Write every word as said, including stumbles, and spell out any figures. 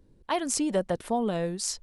I don't see that that follows.